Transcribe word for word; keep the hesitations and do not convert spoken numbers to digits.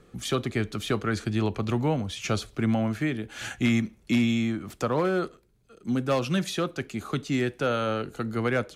все-таки это все происходило по-другому, сейчас в прямом эфире. И, и второе, мы должны все-таки, хоть и это, как говорят,